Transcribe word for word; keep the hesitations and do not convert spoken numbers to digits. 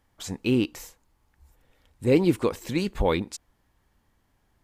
It's an eighth. Then you've got three points.